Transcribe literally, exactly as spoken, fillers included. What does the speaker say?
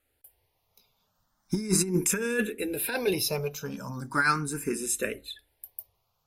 He is interred in the family cemetery on the grounds of his estate.